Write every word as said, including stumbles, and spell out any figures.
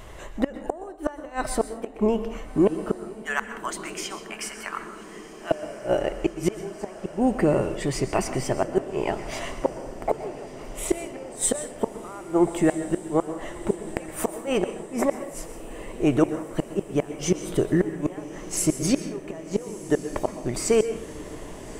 De hautes valeurs sur les techniques méconnues de la prospection, et cetera. Euh, et zéro virgule cinq e-book, euh, je ne sais pas ce que ça va donner. Hein. Bon, c'est le seul programme dont tu as besoin pour performer dans le business. Et donc, après, il y a juste le lien, saisir l'occasion de propulser